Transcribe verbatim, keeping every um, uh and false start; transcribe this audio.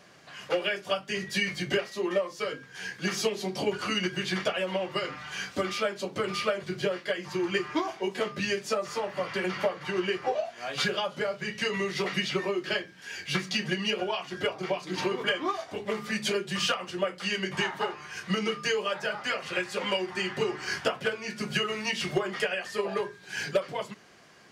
On restera têtu du berceau linceul. Les sons sont trop crus, les végétariens m'en veulent. Punchline sur punchline devient un cas isolé. Aucun billet de cinq cents par terre une femme violée. J'ai rappé avec eux mais aujourd'hui je le regrette. J'esquive les miroirs, j'ai peur de voir ce que je reflète. Pour que mon futur ait du charme, je vais maquiller mes défauts. Me noter au radiateur, je reste sûrement au dépôt. T'as pianiste ou violoniste, je vois une carrière solo. La poisse